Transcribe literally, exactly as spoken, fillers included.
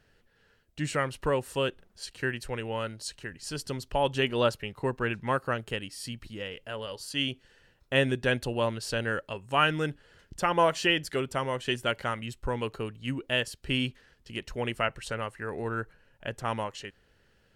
Ducharme's Pro Foot, Security twenty-one, Security Systems, Paul J. Gillespie Incorporated, Mark Ronchetti, C P A, L L C, and the Dental Wellness Center of Vineland. Tomahawk Shades, go to tomahawk shades dot com. Use promo code U S P to get twenty-five percent off your order at Tomahawk Shades.